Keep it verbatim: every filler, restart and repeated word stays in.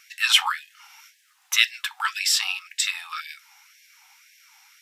Israel didn't really seem to uh,